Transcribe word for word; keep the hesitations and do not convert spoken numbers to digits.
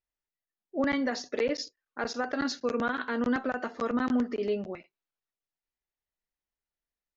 Un any després es va transformar en una plataforma multilingüe.